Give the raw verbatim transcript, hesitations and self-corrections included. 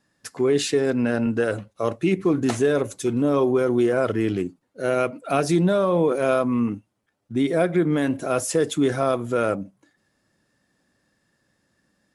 question, and uh, our people deserve to know where we are really. Uh, as you know, um, the agreement as such, we have uh,